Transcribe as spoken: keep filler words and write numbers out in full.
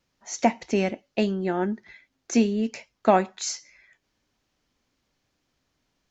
stepdir, eingion, dug, goets,